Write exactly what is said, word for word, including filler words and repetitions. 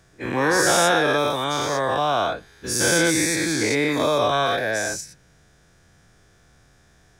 We're not on spot. This is Game Podcast.